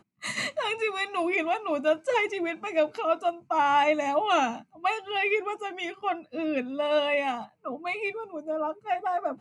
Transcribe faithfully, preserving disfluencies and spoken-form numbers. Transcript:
ทั้งชีวิตหนูคิดว่าหนูจะใช้ชีวิตไปกับเขาจนตายแล้วอะไม่เคยคิดว่าจะมีคนอื่นเลยอะหนูไม่คิดว่าหนูจะรักใครได้แบบ